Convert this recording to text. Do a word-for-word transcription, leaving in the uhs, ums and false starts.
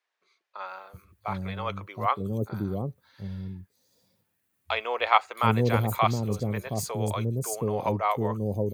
Um, Back, I know I could be wrong. I know I could um, be wrong. Um, I know they have to manage and cost those minutes, so I don't know how that works.